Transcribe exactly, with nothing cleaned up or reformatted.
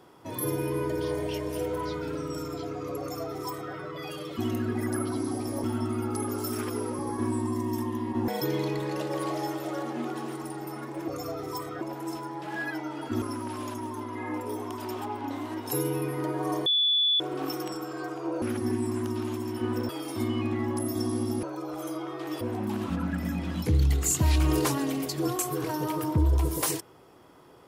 Someone to hold.